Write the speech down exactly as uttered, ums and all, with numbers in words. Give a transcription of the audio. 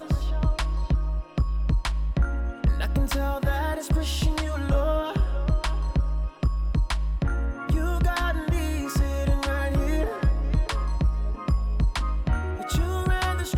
And I can tell that it's pushing you lower. You got me sitting right here, but you ran the